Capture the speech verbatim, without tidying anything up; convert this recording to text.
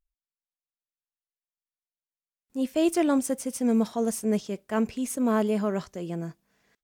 Ní féidir lomsa titim a mo cholas na chic gan pí Somália ho rochta dhéana.